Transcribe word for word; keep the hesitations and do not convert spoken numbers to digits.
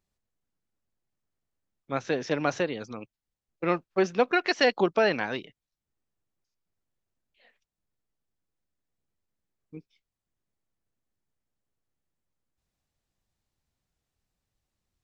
más se- ser más serias, ¿no? Pero pues no creo que sea culpa de nadie.